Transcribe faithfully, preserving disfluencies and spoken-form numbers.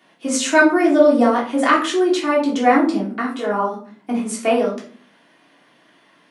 His trumpery little yacht has actually tried to drown him, after all, and has failed.